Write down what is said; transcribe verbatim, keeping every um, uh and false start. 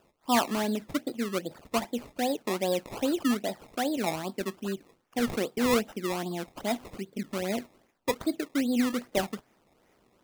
Heartworm is typically with expressive state, although occasionally they stay loud, but if you place your ear to the animal's chest, you can hear it. But typically you need a step